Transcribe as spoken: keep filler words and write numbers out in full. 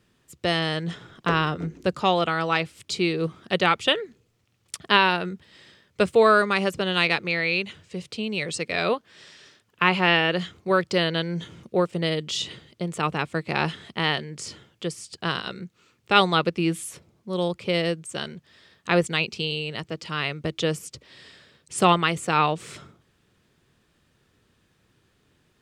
It's been um, the call in our life to adoption. Um, before my husband and I got married fifteen years ago, I had worked in an orphanage in South Africa and just um, fell in love with these little kids. And I was nineteen at the time, but just saw myself